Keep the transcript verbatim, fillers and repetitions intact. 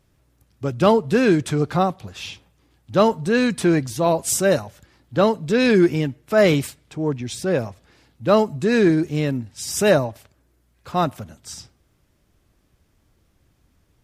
But don't do to accomplish. Don't do to exalt self. Don't do in faith toward yourself. Don't do in self-confidence.